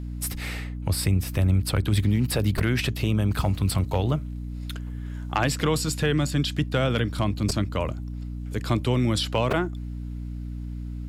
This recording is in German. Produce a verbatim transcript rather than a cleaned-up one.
Was sind denn im zweitausendneunzehn die grössten Themen im Kanton Sankt Gallen? Ein grosses Thema sind Spitäler im Kanton Sankt Gallen. Der Kanton muss sparen.